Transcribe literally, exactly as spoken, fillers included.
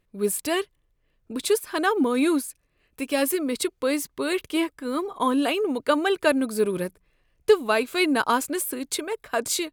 Visitor "بہٕ چھس ہناہ مایوس تکیاز مےٚ چھ پٔزۍ پٲٹھۍ کینٛہہ کٲم آن لاین مکمل کرنک ضرورت، تہٕ واٮیی فایی نہٕ آسنہٕ سۭتۍ چھ مےٚ خدشہ۔"